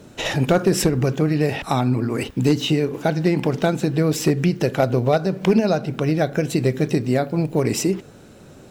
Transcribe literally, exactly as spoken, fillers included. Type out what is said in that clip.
în toate sărbătorile anului. Deci, o carte de importanță deosebită ca dovadă până la tipărirea cărții de către diaconul Coresi,